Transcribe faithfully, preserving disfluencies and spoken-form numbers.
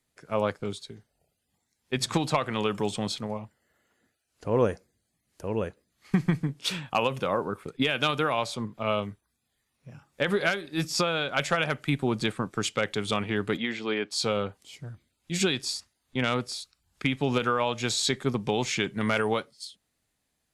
I like those two. It's cool talking to liberals once in a while. Totally. Totally. I love the artwork for that. Yeah, no, they're awesome. Um, yeah. Every I, it's uh, I try to have people with different perspectives on here, but usually it's uh, sure. Usually it's you know it's people that are all just sick of the bullshit, no matter what